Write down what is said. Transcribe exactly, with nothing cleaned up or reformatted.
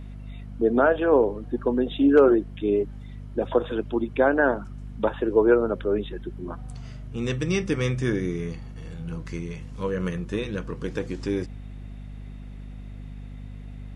de mayo, estoy convencido de que la Fuerza Republicana va a ser gobierno en la provincia de Tucumán. Independientemente de lo que, obviamente, la propuesta que ustedes